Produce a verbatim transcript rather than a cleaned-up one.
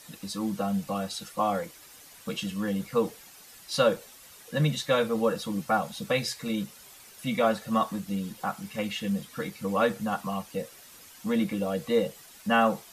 is all done via Safari, which is really cool. So let me just go over what it's all about. So basically, if you guys come up with the application, it's pretty cool. Open App Market, really good idea. Now,